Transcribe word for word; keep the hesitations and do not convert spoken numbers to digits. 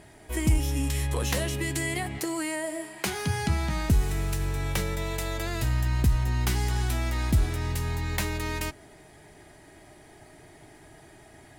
Тихий, пожеж біди рятує.